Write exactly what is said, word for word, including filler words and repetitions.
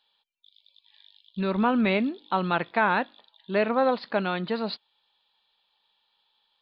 Normalment, al mercat, l'herba dels canonges es